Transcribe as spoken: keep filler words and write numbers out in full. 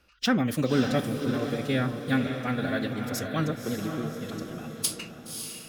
Chama amefunga goli la tatu linalopelekea Yanga kupanda daraja hadi nafasi ya kwanza kwenye ligi kuu ya Tanzania.